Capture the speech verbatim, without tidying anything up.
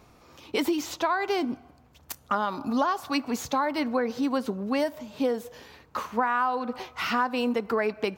is he started, um, last week we started where he was with his crowd having the great big